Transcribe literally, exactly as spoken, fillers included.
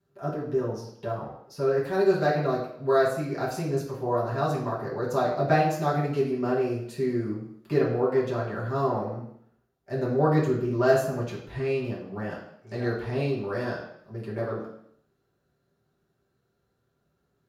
Other bills don't. So it kind of goes back into like where I see, I've seen this before on the housing market where it's like a bank's not going to give you money to get a mortgage on your home, and the mortgage would be less than what you're paying in rent. And you're paying rent. I mean, you're never